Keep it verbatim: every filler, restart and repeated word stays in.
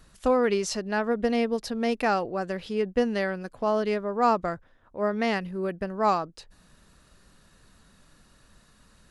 Authorities had never been able to make out whether he had been there in the quality of a robber or a man who had been robbed.